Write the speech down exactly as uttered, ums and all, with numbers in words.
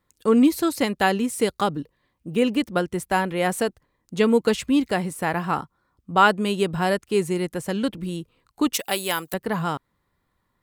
انیس سو سینتالیس سے قبل گلگت بلتستان ریاست جموں و کشمیر کا حصہ رہا بعد میں یہ بھارت کے زیر تسلط بھی کچھ ایام تک رہا ۔